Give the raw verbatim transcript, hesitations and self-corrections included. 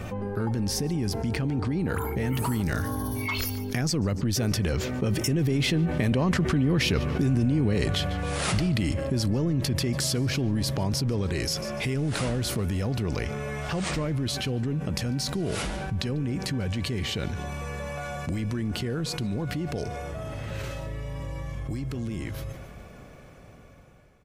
Urban City is becoming greener and greener. As a representative of innovation and entrepreneurship in the new age, Didi is willing to take social responsibilities, hail cars for the elderly, help drivers' children attend school, donate to education. We bring cares to more people. We believe.